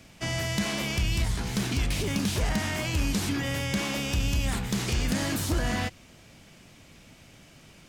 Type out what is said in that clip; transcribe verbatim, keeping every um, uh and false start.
You can cage me, even play.